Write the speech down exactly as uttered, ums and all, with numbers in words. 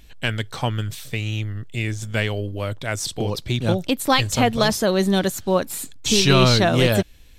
And the common theme is they all worked as sports Sport, people. Yeah. It's like Ted Lasso is not a sports T V show. show. Yeah. It's a-